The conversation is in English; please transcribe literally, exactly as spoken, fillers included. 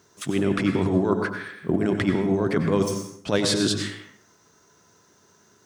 We know people who work, we know people who work at both places.